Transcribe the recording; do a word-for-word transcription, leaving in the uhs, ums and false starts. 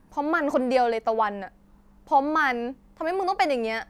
เพราะมันคนเดียวเลยตะวันอะเพราะมันทำให้มึงต้องเป็นอย่างเงี้ย